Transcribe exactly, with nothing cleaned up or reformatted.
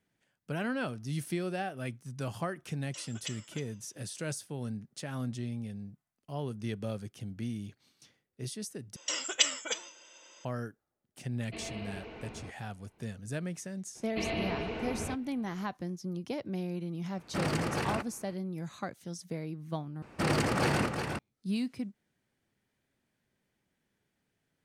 But I don't know. Do you feel that? Like the heart connection to the kids, as stressful and challenging and all of the above it can be, it's just a heart connection that, that you have with them. Does that make sense? There's yeah. There's something that happens when you get married and you have children. So all of a sudden your heart feels very vulnerable. You could